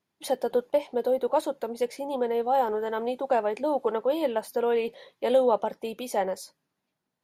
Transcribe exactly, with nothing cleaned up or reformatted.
Küpsetatud pehme toidu kasutamiseks inimene ei vajanud enam nii tugevaid lõugu nagu eellastel oli ja lõuapartii pisenes.